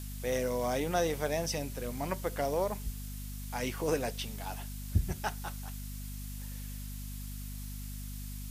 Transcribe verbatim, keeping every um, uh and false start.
Pero hay una diferencia entre humano pecador a hijo de la chingada.